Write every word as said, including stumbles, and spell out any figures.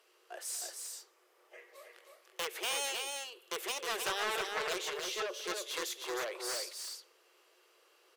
us. If he, if he desires a relationship, it's just grace.